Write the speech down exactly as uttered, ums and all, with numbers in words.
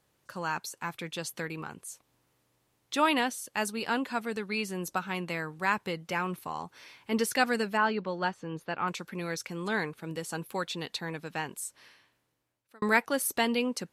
collapse after just thirty months. Join us as we uncover the reasons behind their rapid downfall and discover the valuable lessons that entrepreneurs can learn from this unfortunate turn of events. From reckless spending to